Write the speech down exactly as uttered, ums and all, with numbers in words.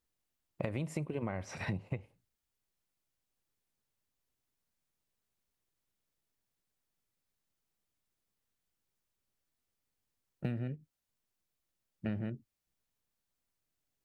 É vinte e cinco de março. Uhum, uhum.